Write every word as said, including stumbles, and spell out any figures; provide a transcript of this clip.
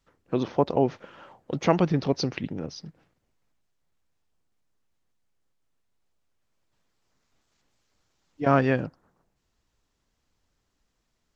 Hör sofort auf. Und Trump hat ihn trotzdem fliegen lassen. Ja, ja, ja.